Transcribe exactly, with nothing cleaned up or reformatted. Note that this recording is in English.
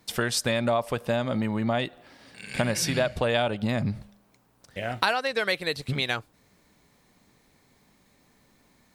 first standoff with them. I mean, we might kind of see that play out again. Yeah. I don't think they're making it to Camino.